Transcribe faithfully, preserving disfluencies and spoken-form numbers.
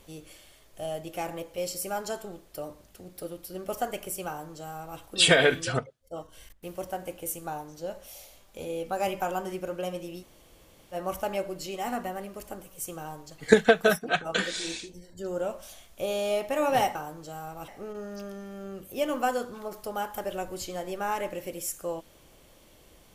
di, eh, di carne e pesce, si mangia tutto, tutto, tutto. L'importante è che si mangia, alcuni mi mi hanno Certo. detto l'importante è che si mangia, e magari parlando di problemi di vita, è morta mia cugina, eh vabbè, ma l'importante è che si mangia, così proprio, ti, ti- ti giuro. Eh, però vabbè, mangia. va- Mm, io non vado molto matta per la cucina di mare, preferisco